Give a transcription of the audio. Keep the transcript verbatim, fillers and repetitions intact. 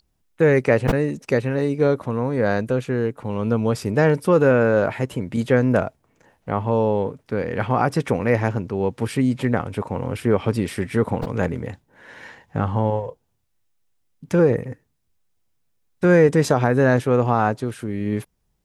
对，改成了改成了一个恐龙园，都是恐龙的模型，但是做的还挺逼真的。然后对，然后而且种类还很多，不是一只两只恐龙，是有好几十只恐龙在里面。然后对对对，小孩子来说的话，就属于